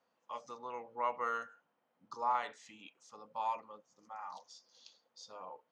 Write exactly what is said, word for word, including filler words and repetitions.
of the little rubber glide feet for the bottom of the mouth. So